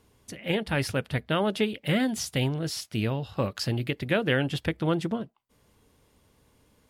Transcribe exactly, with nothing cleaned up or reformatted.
anti-slip technology, and stainless steel hooks. And you get to go there and just pick the ones you want.